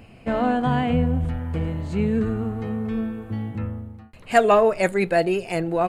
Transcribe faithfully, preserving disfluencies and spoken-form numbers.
Your life is you. Hello, everybody, and welcome.